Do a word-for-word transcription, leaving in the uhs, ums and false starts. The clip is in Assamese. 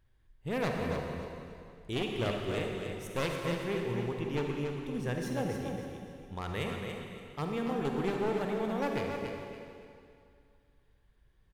হে ৰাখোন, এই ক্লাবটোৱে ষ্টেগ এণ্ট্ৰিৰ অনুমতি দিয়ে বুলি তুমি জানিছিলা নেকি? মানে আমি আমাৰ লগৰীয়াবোৰক আনিব নালাগে।